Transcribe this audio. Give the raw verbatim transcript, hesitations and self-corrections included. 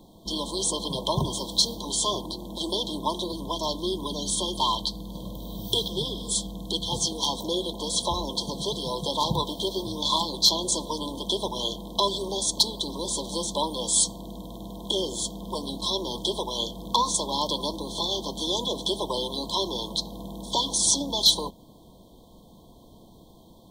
of receiving a bonus of two percent. You may be wondering what I mean when I say that. It means, because you have made it this far into the video, that I will be giving you a higher chance of winning the giveaway. All you must do to receive this bonus is, when you comment giveaway, also add a number five at the end of giveaway in your comment. Thanks so much for